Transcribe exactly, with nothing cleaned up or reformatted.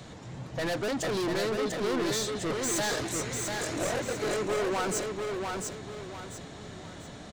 And eventually man will nourish to sense what the brain will want